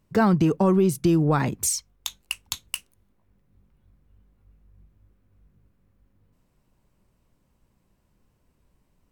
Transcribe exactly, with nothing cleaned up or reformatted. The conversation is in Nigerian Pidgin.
Gown dey always dey white.